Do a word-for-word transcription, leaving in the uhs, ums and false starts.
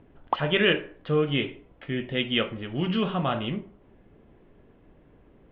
자기를 저기 그 대기업 이제 우주 하마님